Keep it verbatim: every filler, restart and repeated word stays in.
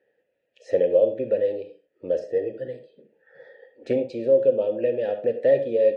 Synagogue भी बनेंगे, मस्जिदें भी बनेंगी। जिन चीज़ों के मामले में आपने तय किया है